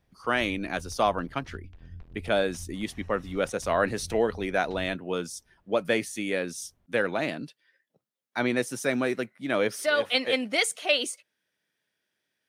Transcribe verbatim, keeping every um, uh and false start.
Ukraine as a sovereign country, because it used to be part of the U S S R, and historically that land was what they see as their land. I mean, it's the same way, like, you know, if so if, in, if, in this case,